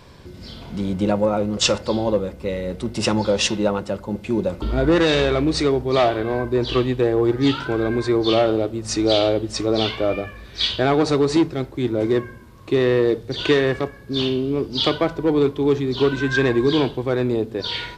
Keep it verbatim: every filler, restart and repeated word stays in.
Di, di lavorare in un certo modo, perché tutti siamo cresciuti davanti al computer. Avere la musica popolare, no, dentro di te, o il ritmo della musica popolare, della pizzica, della pizzica dannatata, è una cosa così tranquilla che, che perché fa, mh, fa parte proprio del tuo codice genetico, tu non puoi fare niente.